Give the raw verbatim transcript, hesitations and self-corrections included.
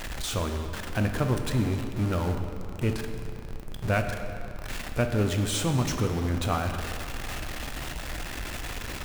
Sorry. And a cup of tea, you know, it... That... That does you so much good when you're tired.